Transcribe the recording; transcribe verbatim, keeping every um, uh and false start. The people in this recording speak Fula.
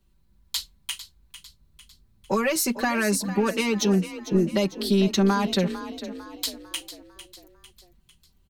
O resi karas boɗejum ɗakki tumatir.